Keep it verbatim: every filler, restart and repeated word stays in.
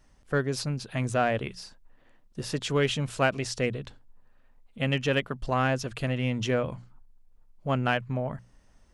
Ferguson's anxieties. The situation flatly stated. Energetic replies of Kennedy and Joe. One night more.